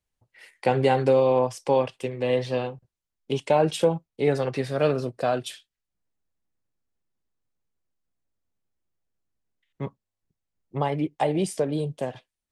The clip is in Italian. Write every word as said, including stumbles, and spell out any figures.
Cambiando sport invece, il calcio, io sono più ferrato sul calcio. M- Ma hai, vi- hai visto l'Inter?